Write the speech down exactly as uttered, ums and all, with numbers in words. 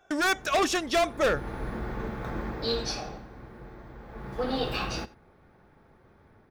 Ripped Ocean Jumper! 일 층 문이 닫힙니다.